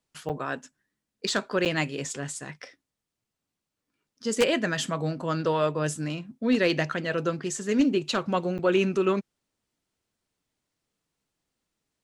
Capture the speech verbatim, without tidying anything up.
fogad, és akkor én egész leszek. És ezért érdemes magunkon dolgozni. Újra ide kanyarodunk vissza, azért mindig csak magunkból indulunk,